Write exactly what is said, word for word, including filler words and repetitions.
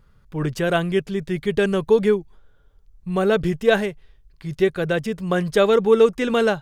पुढच्या रांगेतली तिकिटं नको घेऊ. मला भीती आहे की ते कदाचित मंचावर बोलवतील मला.